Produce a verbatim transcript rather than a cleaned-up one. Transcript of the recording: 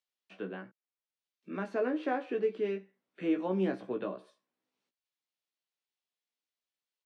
دادن. مثلا شرط شده که پیغامی از خداست.